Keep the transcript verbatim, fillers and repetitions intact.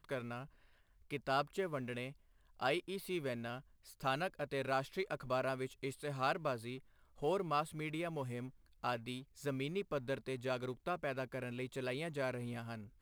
ਕਰਨਾ, ਕਿਤਾਬਚੇ ਵੰਡਣੇ, ਆਈਈਸੀ ਵੈਨਾਂ, ਸਥਾਨਕ ਅਤੇ ਰਾਸ਼ਟਰੀ ਅਖ਼ਬਾਰਾਂ ਵਿੱਚ ਇਸ਼ਤਿਹਾਰਬਾਜ਼ੀ, ਹੋਰ ਮਾਸ ਮੀਡੀਆ ਮੁਹਿੰਮ ਆਦਿ ਜ਼ਮੀਨੀ ਪੱਧਰ ਤੇ ਜਾਗਰੂਕਤਾ ਪੈਦਾ ਕਰਨ ਲਈ ਚਲਾਈਆਂ ਜਾ ਰਹੀਆਂ ਹਨ।